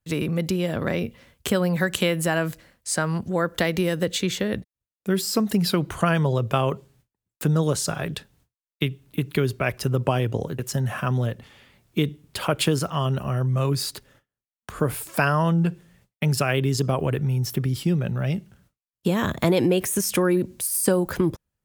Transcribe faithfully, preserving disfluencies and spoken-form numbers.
Medea, right? Killing her kids out of some warped idea that she should. There's something so primal about familicide. It it goes back to the Bible. It's in Hamlet. It touches on our most profound anxieties about what it means to be human, right? Yeah, and it makes the story so complete.